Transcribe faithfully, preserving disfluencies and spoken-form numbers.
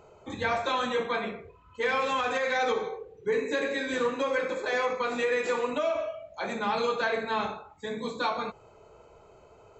చేస్తామని చెప్పని కేవలం అదే కాదు బెంచ్ సర్కిల్ రెండో విడత ఫ్లైఓవర్ పనులు ఏదైతే ఉందో అది నాలుగో తారీఖున శంకుస్థాపన